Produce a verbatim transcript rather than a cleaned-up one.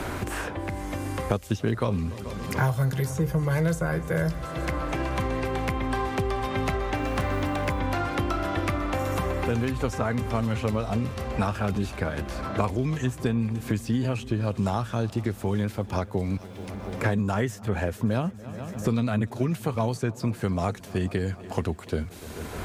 Herzlich willkommen. Auch ein Grüß von meiner Seite. Dann will ich doch sagen, fangen wir schon mal an. Nachhaltigkeit. Warum ist denn für Sie, Herr Stichert, nachhaltige Folienverpackung kein Nice-to-have mehr, sondern eine Grundvoraussetzung für marktfähige Produkte?